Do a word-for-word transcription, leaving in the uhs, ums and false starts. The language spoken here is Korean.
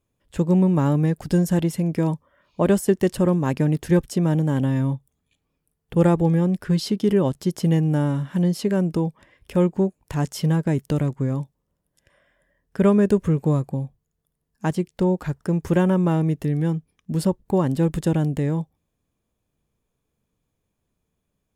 조금은 마음에 굳은 살이 생겨 어렸을 때처럼 막연히 두렵지만은 않아요. 돌아보면 그 시기를 어찌 지냈나 하는 시간도 결국 다 지나가 있더라고요. 그럼에도 불구하고 아직도 가끔 불안한 마음이 들면 무섭고 안절부절한데요.